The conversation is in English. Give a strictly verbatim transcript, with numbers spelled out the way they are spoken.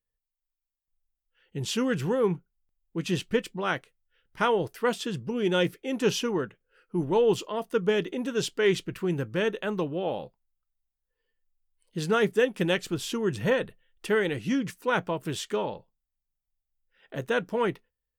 In Seward's room, which is pitch black, Powell thrusts his bowie knife into Seward, who rolls off the bed into the space between the bed and the wall. His knife then connects with Seward's head, tearing a huge flap off his skull. At that point,